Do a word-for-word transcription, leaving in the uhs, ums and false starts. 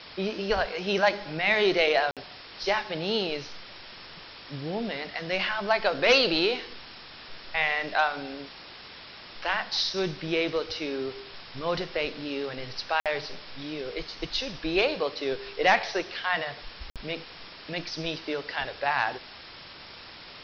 He, he, he like married a um, Japanese woman, and they have like a baby, and um, that should be able to motivate you and inspires you. It, it should be able to. It actually kind of make, makes me feel kind of bad.